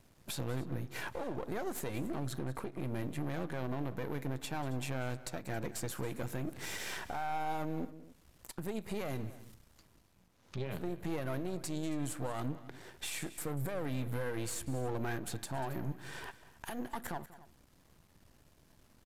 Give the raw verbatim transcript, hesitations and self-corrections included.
Absolutely. Oh, the other thing I was going to quickly mention, we are going on a bit, we're going to challenge uh, tech addicts this week, I think. Um, V P N. Yeah. V P N, I need to use one sh- for very, very small amounts of time, and I can't